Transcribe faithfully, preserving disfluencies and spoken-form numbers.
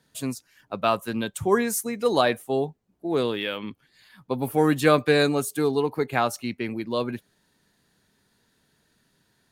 about the notoriously delightful William. But before we jump in, let's do a little quick housekeeping. We'd love it if